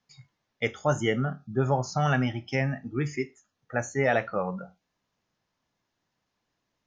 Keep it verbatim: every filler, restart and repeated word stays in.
est troisième, devançant l'Américaine Griffith, placée à la corde.